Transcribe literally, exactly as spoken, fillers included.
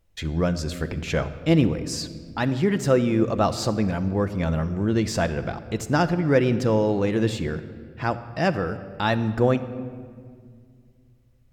She runs this freaking show. Anyways, I'm here to tell you about something that I'm working on that I'm really excited about. It's not going to be ready until later this year. However, I'm going